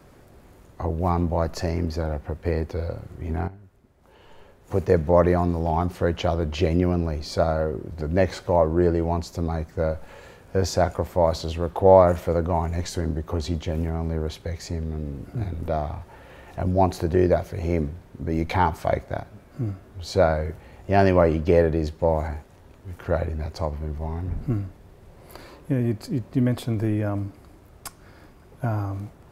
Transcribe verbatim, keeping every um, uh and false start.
are won by teams that are prepared to, you know, put their body on the line for each other genuinely. So the next guy really wants to make the, the sacrifices required for the guy next to him because he genuinely respects him and, mm. and, uh, and wants to do that for him. But you can't fake that. Mm. So the only way you get it is by creating that type of environment. Mm. Yeah, you, you mentioned the um, um,